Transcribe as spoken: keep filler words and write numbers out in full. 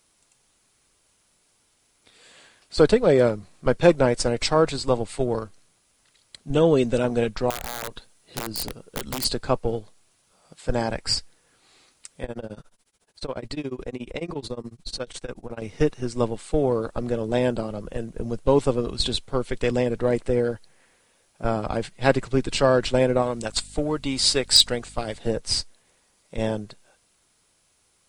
So I take my uh, my Peg Knights and I charge his level four, knowing that I'm going to draw out his uh, at least a couple uh, fanatics. And uh, so I do, and he angles them such that when I hit his level four, I'm going to land on him. And, and with both of them, it was just perfect. They landed right there. Uh, I've had to complete the charge, landed on him. That's four d six strength five hits. And